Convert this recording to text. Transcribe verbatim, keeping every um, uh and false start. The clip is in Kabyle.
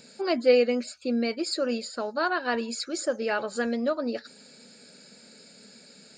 Azzayri s timmad-is ur yessaweḍ ara ɣer yiswi-s ad yerẓ amennuɣ n yiqeffafen.